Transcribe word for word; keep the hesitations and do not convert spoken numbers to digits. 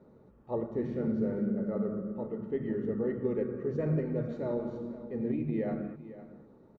politicians and, and other public figures are very good at presenting themselves in the media